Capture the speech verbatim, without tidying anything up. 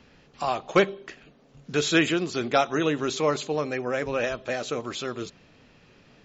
uh, quick decisions and got really resourceful, and they were able to have Passover service